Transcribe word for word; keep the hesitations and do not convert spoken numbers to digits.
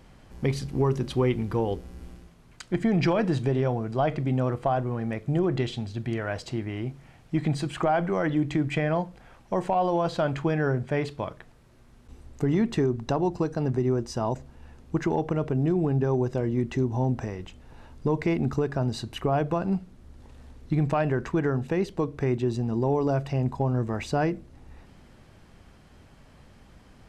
Makes it worth its weight in gold. If you enjoyed this video and would like to be notified when we make new additions to B R S T V, you can subscribe to our YouTube channel or follow us on Twitter and Facebook. For YouTube, double-click on the video itself, which will open up a new window with our YouTube homepage. Locate and click on the subscribe button. You can find our Twitter and Facebook pages in the lower left-hand corner of our site.